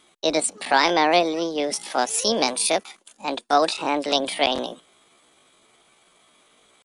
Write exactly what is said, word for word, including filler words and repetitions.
It is primarily used for seamanship and boat handling training.